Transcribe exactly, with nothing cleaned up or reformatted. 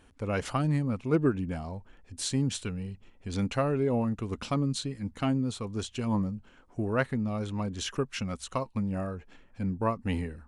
That I find him at liberty now, it seems to me, is entirely owing to the clemency and kindness of this gentleman who recognized my description at Scotland Yard and brought me here.